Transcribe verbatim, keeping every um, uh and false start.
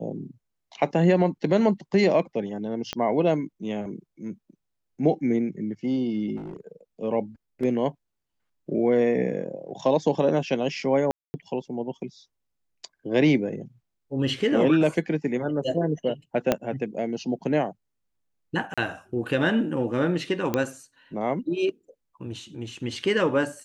حتى هي من- تبان منطقية أكتر. يعني أنا مش معقولة م- يعني م- مؤمن إن في ربنا و- وخلاص هو خلقنا عشان نعيش شوية ونموت وخلاص الموضوع خلص. غريبة يعني. ومش كده وإلا وبس. فكرة الإيمان نفسها مش هت- هتبقى مش مقنعة. لا، وكمان وكمان مش كده وبس. نعم. في مش مش مش كده وبس.